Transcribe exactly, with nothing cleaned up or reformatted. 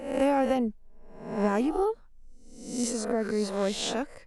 They are then valuable? Missus Gregory's voice shook.